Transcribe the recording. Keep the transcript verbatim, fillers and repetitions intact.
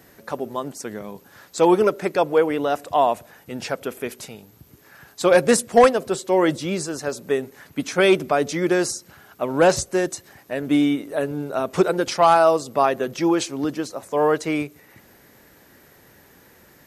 a couple months ago. So we're going to pick up where we left off in chapter fifteen. So at this point of the story, Jesus has been betrayed by Judas, arrested, and be and uh, put under trials by the Jewish religious authority.